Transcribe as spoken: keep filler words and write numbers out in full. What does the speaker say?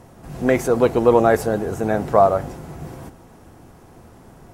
makes it look a little nicer as an end product.